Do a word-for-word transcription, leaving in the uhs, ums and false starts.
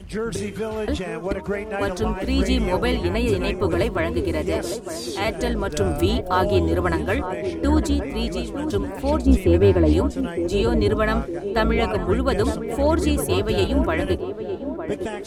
மற்றும் three G mobile இணைய இணைப்புகளை வழங்குகிறது. ஏர்டெல் மற்றும் வி ஆகிய நிறுவனங்கள் டூ ஜி, த்ரீ ஜி மற்றும் ஃபோர் ஜி சேவைகளையும், ஜியோ நிறுவனம் தமிழகம் முழுவதும் ஃபோர் ஜி சேவையையும் வழங்குகிறது.